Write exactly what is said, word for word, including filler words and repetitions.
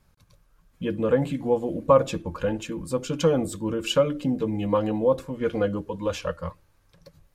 "Jednoręki głową uparcie pokręcił, zaprzeczając z góry wszelkim domniemaniom łatwowiernego Podlasiaka."